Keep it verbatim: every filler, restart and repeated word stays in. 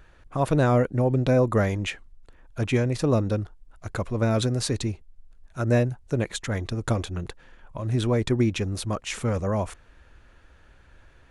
Half an hour at Normandale Grange, a journey to London, a couple of hours in the city, and then the next train to the continent, on his way to regions much further off.